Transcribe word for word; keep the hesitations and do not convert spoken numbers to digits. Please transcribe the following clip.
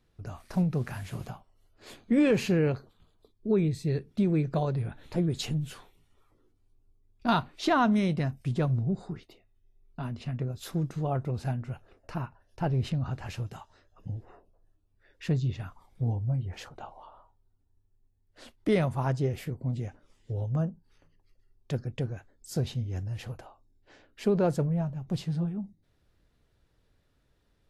到，通都感受到。越是位些地位高的人，他越清楚。啊，下面一点比较模糊一点。啊，你像这个初住、二住、三住，他他这个信号他收到模糊。实际上我们也收到啊。变法界、虚空界，我们这个这个自信也能收到。收到怎么样呢？不起作用。